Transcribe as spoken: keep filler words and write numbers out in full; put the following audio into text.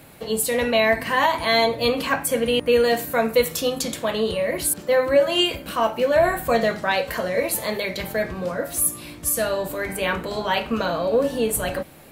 Eastern America, and in captivity they live from fifteen to twenty years. They're really popular for their bright colors and their different morphs. So for example, like Mo, he's like a